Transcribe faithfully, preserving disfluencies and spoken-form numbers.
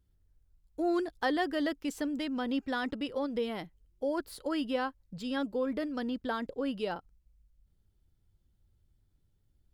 हून अलग अलग किसम दे मनी प्लांट बी होंदे ऐं ओथ्स होई गेआ जि'यां गोल्डन मनी प्लांट होई गेआ।